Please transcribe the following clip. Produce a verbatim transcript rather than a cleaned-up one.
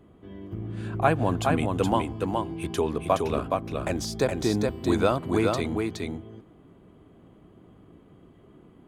I want to I meet, want the, to monk. meet the monk, he told the, he butler, told the butler, and stepped, and in, stepped in without, without waiting. waiting.